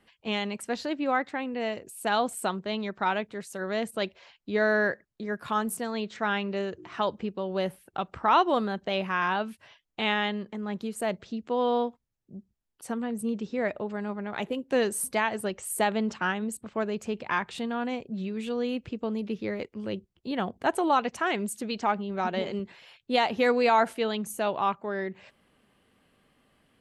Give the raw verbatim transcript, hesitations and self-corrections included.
And especially if you are trying to sell something, your product or service, like you're, you're constantly trying to help people with a problem that they have. And, and like you said, people sometimes need to hear it over and over and over. I think the stat is like seven times before they take action on it. Usually people need to hear it, like, you know, that's a lot of times to be talking about mm-hmm. it. And yet here we are feeling so awkward.